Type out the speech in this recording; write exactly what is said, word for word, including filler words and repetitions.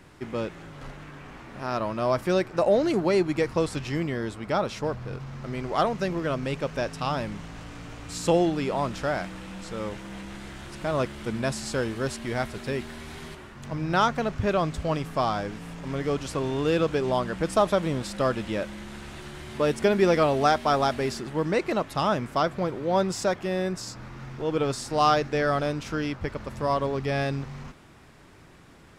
but I don't know. I feel like the only way we get close to Junior is we got a short pit. I mean, I don't think we're going to make up that time solely on track. So it's kind of like the necessary risk you have to take. I'm not going to pit on twenty-five. I'm going to go just a little bit longer. Pit stops haven't even started yet. But it's going to be like on a lap-by-lap basis. We're making up time. five point one seconds. A little bit of a slide there on entry. Pick up the throttle again.